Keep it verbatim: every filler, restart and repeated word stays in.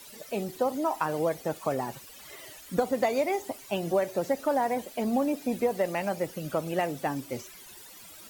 en torno al huerto escolar. doce talleres en huertos escolares en municipios de menos de cinco mil habitantes.